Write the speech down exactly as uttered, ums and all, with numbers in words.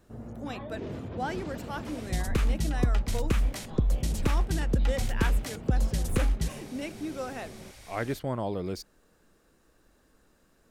point, but while you were talking there, Nick and I are both chomping at the bit to ask you a question. So, Nick, you go ahead. I just want all our listeners